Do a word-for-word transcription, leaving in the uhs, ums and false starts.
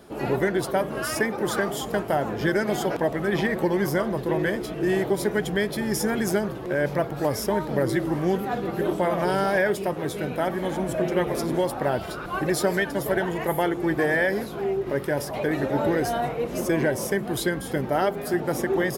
O governo do estado é cem por cento sustentável, gerando a sua própria energia, economizando naturalmente e, consequentemente, sinalizando é, para a população e para o Brasil e para o mundo que o Paraná é o estado mais sustentável e nós vamos continuar com essas boas práticas. Inicialmente, nós faremos um trabalho com o I D R para que a Secretaria de Agricultura seja cem por cento sustentável, precisa dar sequência